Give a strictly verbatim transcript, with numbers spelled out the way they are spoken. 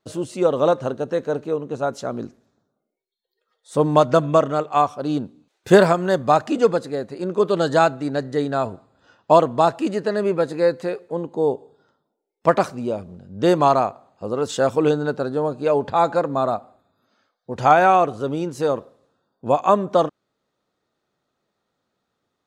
جاسوسی اور غلط حرکتیں کر کے ان کے ساتھ شامل تھے۔ ثم دمرنا الآخرین، پھر ہم نے باقی جو بچ گئے تھے ان کو تو نجات دی، نجیناہ، اور باقی جتنے بھی بچ گئے تھے ان کو پٹخ دیا ہم نے، دے مارا۔ حضرت شیخ الہند نے ترجمہ کیا اٹھا کر مارا، اٹھایا اور زمین سے، اور وَأَمْطَرْنَا